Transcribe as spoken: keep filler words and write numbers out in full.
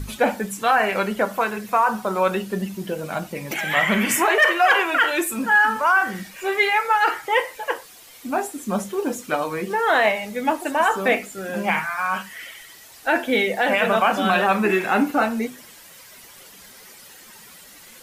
Staffel zwei und ich habe voll den Faden verloren. Ich bin nicht gut darin, Anfänge zu machen. Wie soll ich die Leute begrüßen? Mann! So wie immer. Meistens machst du das, glaube ich. Nein, wir machen es immer abwechselnd. So. Ja. Okay, also. Hey, aber warte mal, haben wir den Anfang nicht